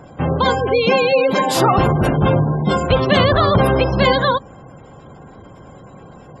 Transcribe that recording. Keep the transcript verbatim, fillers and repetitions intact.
Von diesem Schuss, ich will raus, ich will raus.